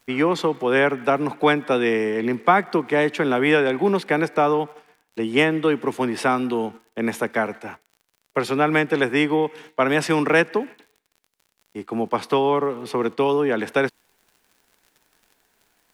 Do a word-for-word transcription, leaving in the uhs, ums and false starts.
maravilloso poder darnos cuenta del impacto que ha hecho en la vida de algunos que han estado leyendo y profundizando en esta carta. Personalmente les digo, para mí ha sido un reto, y como pastor sobre todo, y al estar